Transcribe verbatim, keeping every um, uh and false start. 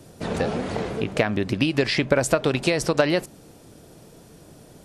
Il cambio di leadership era stato richiesto dagli azionari